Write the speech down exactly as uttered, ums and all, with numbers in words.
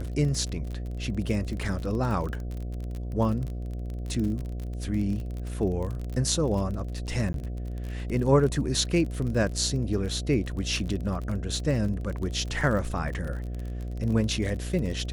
instinct, she began to count aloud. One, two, three, four, and so on up to ten, in order to escape from that singular state which she did not understand but which terrified her, and when she had finished,